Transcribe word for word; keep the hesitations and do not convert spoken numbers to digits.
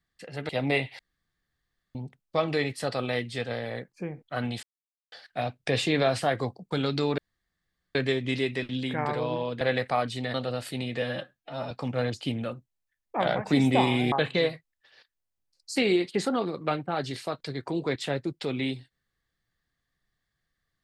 Perché a me, quando ho iniziato a leggere Sì, anni fa, eh, piaceva, sai, co- quell'odore de- di- del cavolo. libro, dare le pagine, sono andato a finire a comprare il Kindle. Ah, Eh, ma ci sta, quindi, infatti. perché sì, ci sono vantaggi, il fatto che comunque c'hai tutto lì,